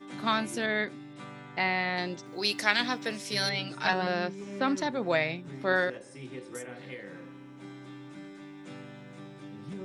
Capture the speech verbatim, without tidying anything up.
concert, and we kind of have been feeling uh, some type of way for